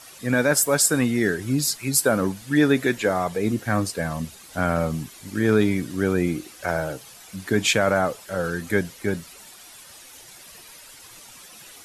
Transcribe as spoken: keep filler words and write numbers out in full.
You know, that's less than a year. He's he's done a really good job, eighty pounds down. Um, really, really uh, good shout out or good good